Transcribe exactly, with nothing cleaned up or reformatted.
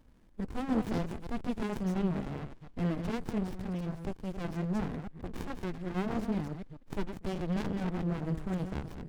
McClellan says fifty thousand meanwhile, and that Jackson was coming in fifty thousand more, but Clifford, who always knew, said that they did not know by more than twenty thousand.